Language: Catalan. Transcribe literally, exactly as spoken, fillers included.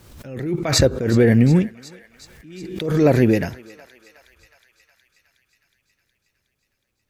El riu passa per Beranui i Tor-la-ribera.